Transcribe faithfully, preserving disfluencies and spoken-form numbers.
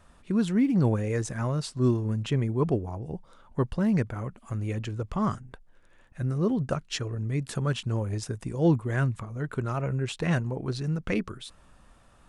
He was reading away as Alice, Lulu, and Jimmy Wibblewobble were playing about on the edge of the pond, and the little duck children made so much noise that the old grandfather could not understand what was in the papers.